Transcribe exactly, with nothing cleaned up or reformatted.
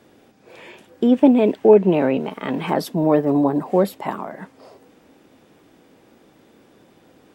Even an ordinary man has more than one horsepower.